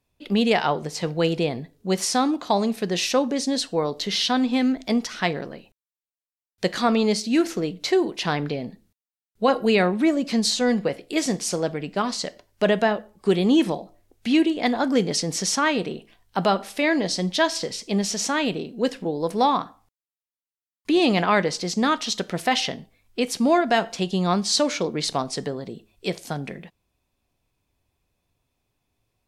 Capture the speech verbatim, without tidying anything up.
Media outlets have weighed in, with some calling for the show business world to shun him entirely. The Communist Youth League, too, chimed in. What we are really concerned with isn't celebrity gossip, but about good and evil, beauty and ugliness in society, about fairness and justice in a society with rule of law. Being an artist is not just a profession, it's more about taking on social responsibility, it thundered.